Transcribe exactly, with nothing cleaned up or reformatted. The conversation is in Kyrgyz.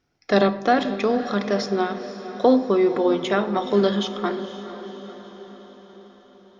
Тараптар жол картасына кол коюу боюнча макулдашышкан.